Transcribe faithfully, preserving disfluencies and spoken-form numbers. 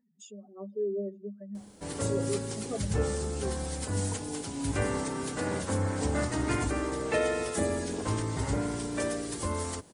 是吧？然后所以我也是很想我我从小的时候